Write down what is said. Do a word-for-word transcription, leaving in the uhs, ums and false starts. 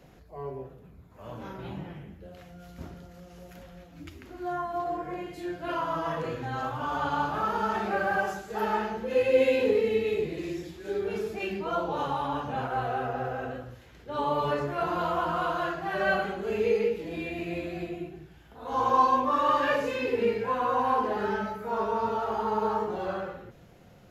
Amen. Amen. Glory to God in the highest, and peace to his people on earth. Lord God, heavenly King, Almighty God and Father.